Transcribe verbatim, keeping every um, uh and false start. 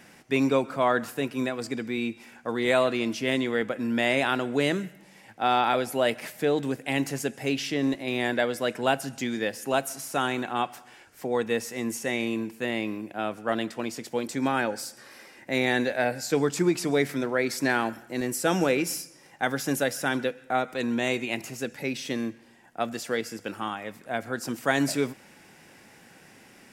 bingo card thinking that was going to be a reality in January, but in May, on a whim, uh, I was like filled with anticipation, and I was like, let's do this. Let's sign up for this insane thing of running twenty-six point two miles. And uh, so we're two weeks away from the race now, and in some ways, ever since I signed up in May, the anticipation of this race has been high. I've, I've heard some friends who have